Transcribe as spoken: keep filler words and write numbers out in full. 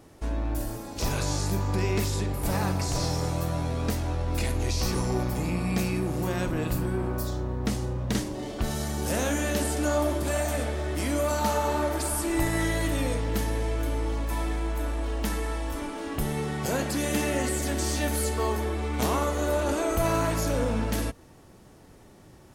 Just the basic facts. Can you show me where it hurts? There is no pain, you are receding. A distant ship smoke on the